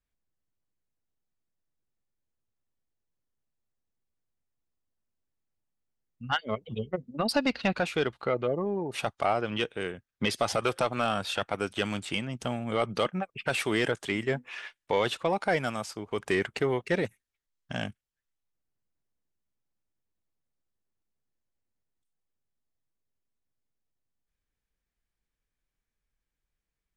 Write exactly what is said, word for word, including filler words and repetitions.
Não, eu adoro. Não sabia que tinha cachoeira, porque eu adoro Chapada. Um dia, eh, mês passado eu tava na Chapada Diamantina, então eu adoro né, cachoeira, trilha. Pode colocar aí no nosso roteiro que eu vou querer. É.